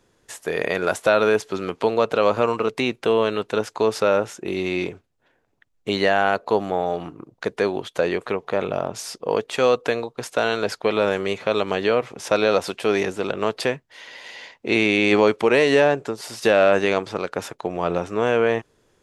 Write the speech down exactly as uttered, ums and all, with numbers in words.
Este, en las tardes, pues me pongo a trabajar un ratito en otras cosas y, y ya como, ¿qué te gusta? Yo creo que a las ocho tengo que estar en la escuela de mi hija, la mayor, sale a las ocho diez de la noche y voy por ella, entonces ya llegamos a la casa como a las nueve.